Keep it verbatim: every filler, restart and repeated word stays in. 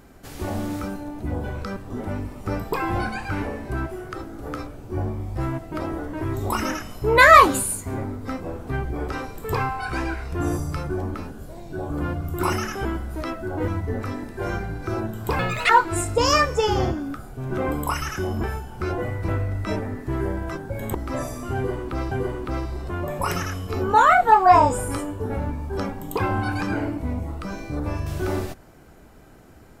Nice! Outstanding! Marvelous!